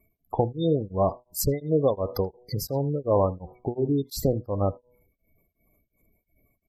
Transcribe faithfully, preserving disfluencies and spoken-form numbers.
コミューンはセーヌ川とケソンヌ川の合流地点となっ